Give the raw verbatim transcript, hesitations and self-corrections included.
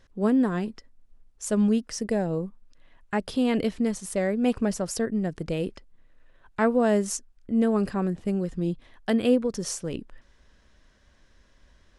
One night, some weeks ago, I can, if necessary, make myself certain of the date, I was, no uncommon thing with me, unable to sleep.